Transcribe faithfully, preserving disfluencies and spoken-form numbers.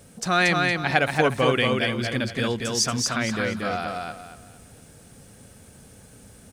time, time I had a I foreboding, had a foreboding that it was going to build, build some, some kind of... Uh,